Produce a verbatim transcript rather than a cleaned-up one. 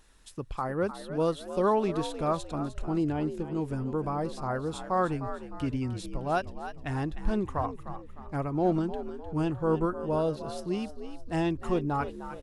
The Pirates was thoroughly discussed on the twenty-ninth of November by Cyrus Harding, Gideon Spilett, and Pencroft, at a moment when Herbert was asleep and could not